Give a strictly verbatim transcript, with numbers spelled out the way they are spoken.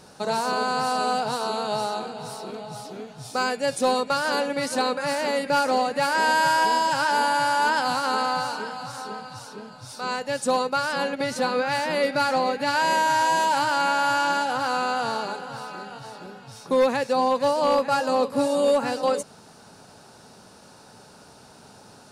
بعد تو من میشم ای برادر، بعد تو من میشم ای برادر. کوه داغ و بلا کوه قدس